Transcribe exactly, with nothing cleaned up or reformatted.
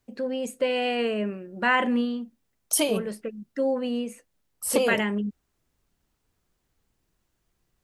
Tuviste mm, Barney o Sí, los Teletubbies, que sí, para mí